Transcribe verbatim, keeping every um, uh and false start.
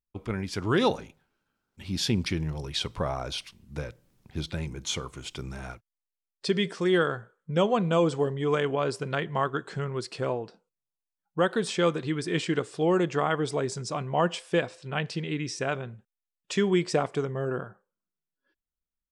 open, and he said, really? He seemed genuinely surprised that his name had surfaced in that. To be clear, no one knows where Muley was the night Margaret Kuhn was killed. Records show that he was issued a Florida driver's license on March fifth, nineteen eighty-seven, two weeks after the murder.